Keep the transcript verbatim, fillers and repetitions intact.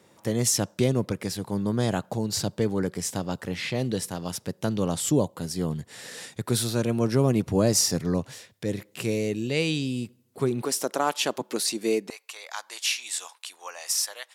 tenesse appieno, perché secondo me era consapevole che stava crescendo e stava aspettando la sua occasione, e questo Sanremo Giovani può esserlo, perché lei in questa traccia proprio si vede che ha deciso chi vuole essere,